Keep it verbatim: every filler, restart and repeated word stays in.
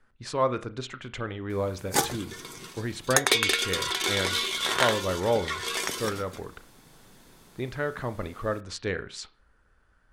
He saw that the district attorney realized that too, for he sprang from his chair and, followed by Rawlings, started upward. The entire company crowded the stairs.